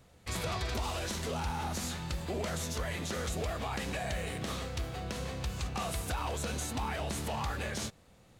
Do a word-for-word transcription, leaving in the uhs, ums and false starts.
The polished glass, where strangers wear my name, a thousand smiles varnished.